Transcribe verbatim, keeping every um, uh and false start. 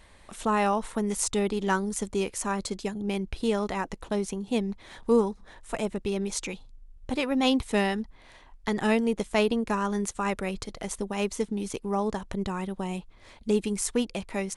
fly off when the sturdy lungs of the excited young men pealed out the closing hymn will forever be a mystery. But it remained firm, and only the fading garlands vibrated as the waves of music rolled up and died away, leaving sweet echoes